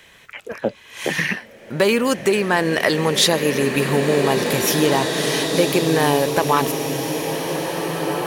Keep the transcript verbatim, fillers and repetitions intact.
بيروت دايما المنشغل بهموم الكثيرة، لكن طبعا